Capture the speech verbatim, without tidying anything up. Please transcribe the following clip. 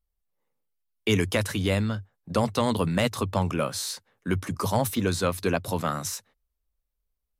Et le quatrième, d'entendre Maître Pangloss, le plus grand philosophe de la province,